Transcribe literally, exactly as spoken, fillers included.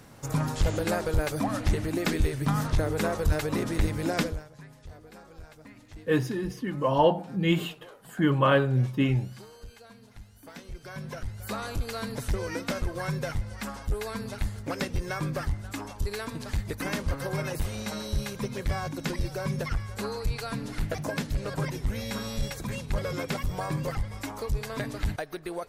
Shabba labba labba, libby libby libby, shabba labba labba, libby libby labba labba. Es ist überhaupt nicht für meinen Dienst. I could do